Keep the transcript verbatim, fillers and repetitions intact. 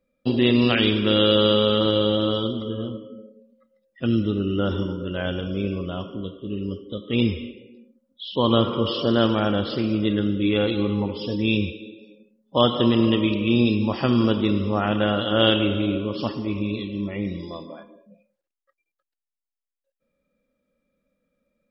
بالعباد. الحمد لله رب العالمين والعاقبة للمتقين، الصلاة والسلام على سيد الأنبياء والمرسلين خاتم النبيين محمد وعلى آله وصحبه أجمعين. ما بعد.